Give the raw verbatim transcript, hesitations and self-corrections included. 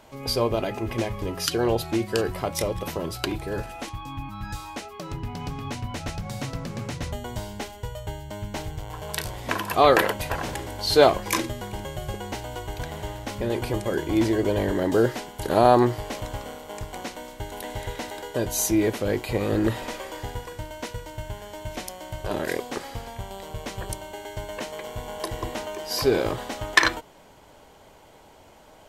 so that I can connect an external speaker. It cuts out the front speaker. Alright, so, I think it part easier than I remember. Um, let's see if I can. Alright. So.